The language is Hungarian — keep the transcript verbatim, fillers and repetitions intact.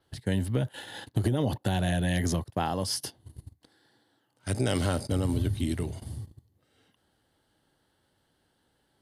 egy könyvbe, de akkor nem adtál erre exakt választ. Hát nem, hát mert nem vagyok író.